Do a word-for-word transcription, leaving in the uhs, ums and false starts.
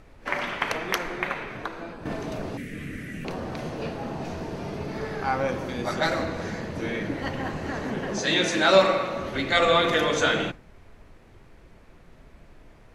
A ver, ¿qué ¿bajaron? Sí. Señor senador Ricardo Ángel Bossani.